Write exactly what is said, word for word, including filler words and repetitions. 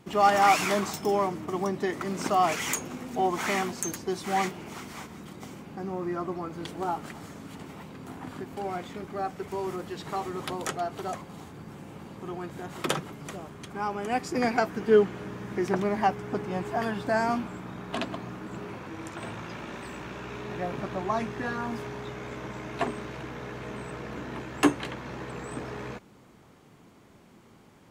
Dry out and then store them for the winter inside all the canvases. This one and all the other ones as well. Before I shrink wrap the boat or just cover the boat, wrap it up for the winter. So now my next thing I have to do is I'm going to have to put the antennas down. I got to put the light down.